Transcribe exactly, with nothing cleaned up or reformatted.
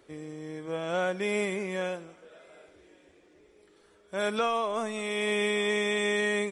ولی الهی